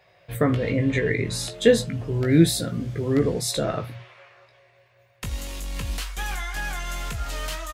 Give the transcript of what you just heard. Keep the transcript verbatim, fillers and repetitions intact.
from the injuries. Just gruesome, brutal stuff.